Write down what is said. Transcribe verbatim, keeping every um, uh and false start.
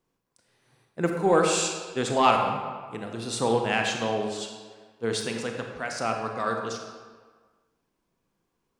And of course, there's a lot of them. You know, there's the solo nationals. There's things like the press on regardless.